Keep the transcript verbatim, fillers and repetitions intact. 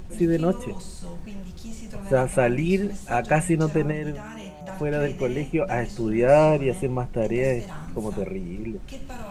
y de noche. O sea, salir a casi no tener fuera del colegio a estudiar y hacer más tareas es como terrible.